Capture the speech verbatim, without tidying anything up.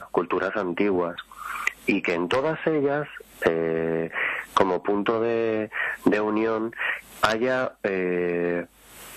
culturas antiguas, y que en todas ellas, eh, como punto de, de unión, haya eh,